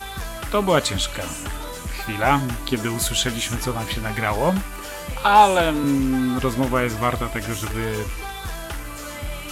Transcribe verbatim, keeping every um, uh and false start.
To była ciężka chwila, kiedy usłyszeliśmy, co nam się nagrało, ale rozmowa jest warta tego, żeby